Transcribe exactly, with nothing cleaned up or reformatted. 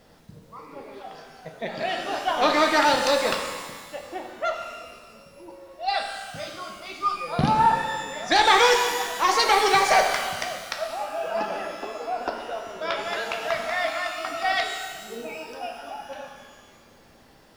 اوكي اوكي حارس اوكي زين محمود احسن محمود احسن